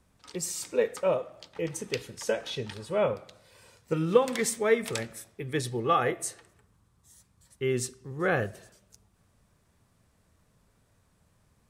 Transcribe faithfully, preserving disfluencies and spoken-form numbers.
is split up into different sections as well. The longest wavelength in visible light is red.